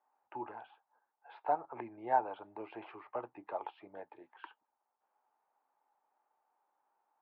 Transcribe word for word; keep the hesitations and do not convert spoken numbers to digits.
obertures estan alineades en dos eixos verticals simètrics.